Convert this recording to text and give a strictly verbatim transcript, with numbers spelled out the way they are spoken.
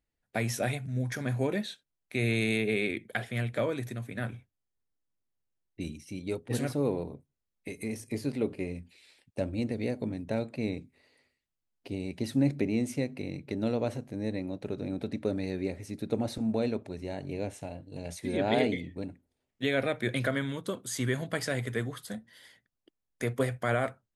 paisajes mucho mejores que al fin y al cabo el destino final. Sí, sí, yo por Eso me... eso, e- es, eso es lo que también te había comentado que, que, que es una experiencia que, que no lo vas a tener en otro, en otro tipo de medio de viaje. Si tú tomas un vuelo, pues ya llegas a la Sí, eh, ciudad y eh, bueno, llega rápido. En cambio, en moto, si ves un paisaje que te guste, te puedes parar